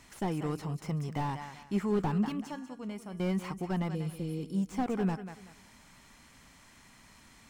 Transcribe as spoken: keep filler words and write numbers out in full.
사이로 정체입니다. 이후 남김천 부근에서는 사고가 나면서 이 차로를 막